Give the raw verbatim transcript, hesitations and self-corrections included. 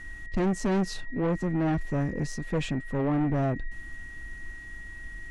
Ten cents worth of naphtha is sufficient for one bed.